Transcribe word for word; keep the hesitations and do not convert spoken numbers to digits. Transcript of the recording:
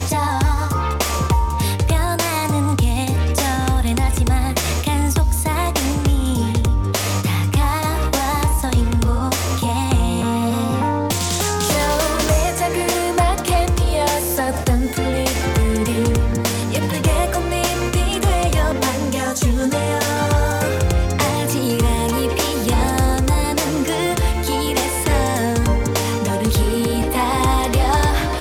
변하는 계절엔 하지만 간속사금이 다가와서 행복해. 처음에 자그맣게 피었었던 풀잎들이 예쁘게 꽃잎이 되어 반겨주네요. 아지랑이 피어나는 그 길에서 너를 기다려